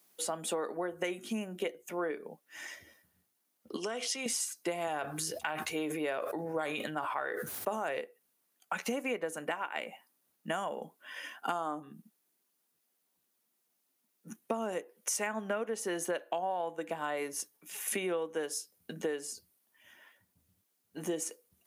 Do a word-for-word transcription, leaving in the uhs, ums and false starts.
some sort where they can get through. Lexi stabs Octavia right in the heart, but Octavia doesn't die. No. Um, but Sal notices that all the guys feel this, this, this